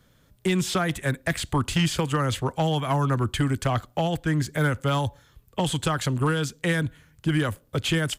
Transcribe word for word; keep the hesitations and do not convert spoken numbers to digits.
insight and expertise. He'll join us for all of hour number two to talk all things N F L, also talk some Grizz, and give you a, a chance